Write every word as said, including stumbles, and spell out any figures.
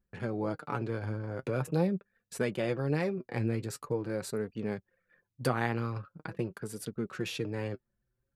her work under her birth name, so they gave her a name, and they just called her sort of, you know, Diana, I think 'cause it's a good Christian name.